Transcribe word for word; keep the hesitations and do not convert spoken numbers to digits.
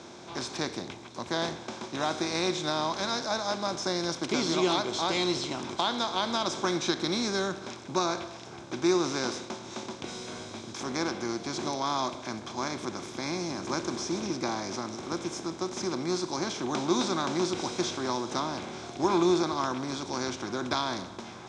is ticking, okay? You're at the age now, and I, I, I'm not saying this because... He's you know, the youngest. I, I, Danny's the youngest. I'm not, I'm not a spring chicken either, but the deal is this. Forget it, dude. Just go out and play for the fans. Let them see these guys. On, let, let, let's see the musical history. We're losing our musical history all the time. We're losing our musical history. They're dying.